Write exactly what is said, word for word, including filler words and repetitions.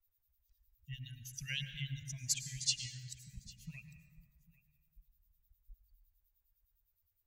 And then the thread and the thumb screws here towards the front.